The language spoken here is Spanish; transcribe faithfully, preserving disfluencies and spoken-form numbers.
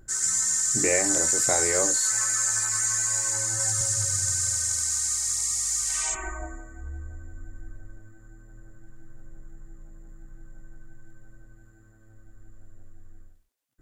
Bien, gracias a Dios.